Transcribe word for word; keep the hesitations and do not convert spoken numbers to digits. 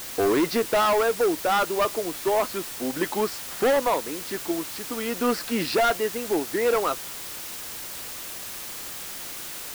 O edital é voltado a consórcios públicos formalmente constituídos que já desenvolveram as